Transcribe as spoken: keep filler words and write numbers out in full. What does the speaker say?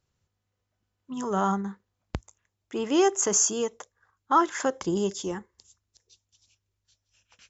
милана привет сосед альфа третья